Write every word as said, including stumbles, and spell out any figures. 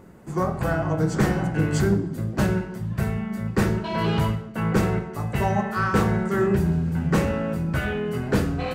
The crowd is after two. I thought I'm through.